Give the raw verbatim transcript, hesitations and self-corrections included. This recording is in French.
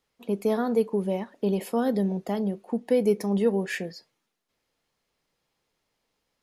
Les terrains découverts et les forêts de montagne coupées d'étendues rocheuses.